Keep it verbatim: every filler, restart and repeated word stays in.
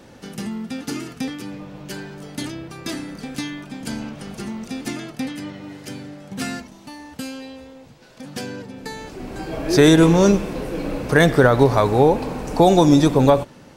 제 이름은 프랭크라고 하고 콩고 민주공화국